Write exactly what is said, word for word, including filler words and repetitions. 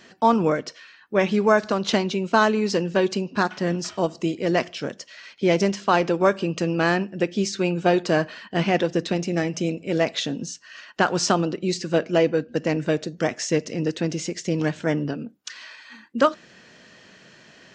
onward, where he worked on changing values and voting patterns of the electorate. He identified the Workington man, the key swing voter, ahead of the twenty nineteen elections. That was someone that used to vote Labour but then voted Brexit in the twenty sixteen referendum. Doctor